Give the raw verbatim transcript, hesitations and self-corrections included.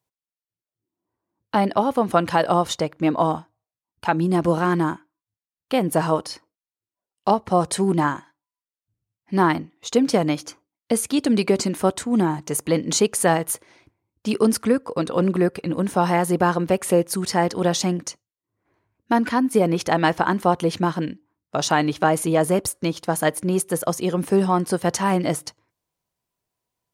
Ein Ohrwurm von Karl Orff steckt mir im Ohr. Carmina Burana. Gänsehaut. Opportuna. Nein, stimmt ja nicht. Es geht um die Göttin Fortuna, des blinden Schicksals, die uns Glück und Unglück in unvorhersehbarem Wechsel zuteilt oder schenkt. Man kann sie ja nicht einmal verantwortlich machen. Wahrscheinlich weiß sie ja selbst nicht, was als nächstes aus ihrem Füllhorn zu verteilen ist.